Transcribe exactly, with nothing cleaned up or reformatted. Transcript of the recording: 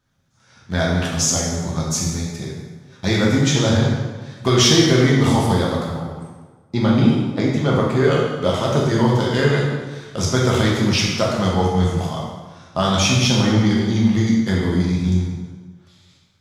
מעל מכנסיים ומרצים היטב. הילדים שלהם גולשי גלים בחוף הים הקרוב. אם אני הייתי מבקר באחת הדירות האלה, אז בטח הייתי משותק מרוב מבוכה. האנשים שם היו נראים לי אלוהיים.